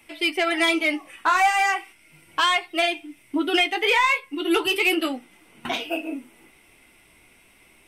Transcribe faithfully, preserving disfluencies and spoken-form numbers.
six seven nine ten আয় আয় আয় আয় নেই ভুতু নেই তাড়াতাড়ি আয় ভুতু লুকিয়েছে কিন্তু